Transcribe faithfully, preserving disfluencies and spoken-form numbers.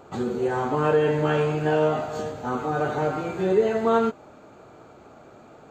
যদি আমারে মাইনা আমার হাবিবের মান